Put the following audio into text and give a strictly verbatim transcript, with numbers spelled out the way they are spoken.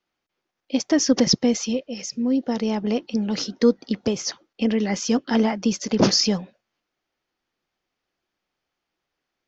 Esta subespecie es muy variable en longitud y peso, en relación a la distribución.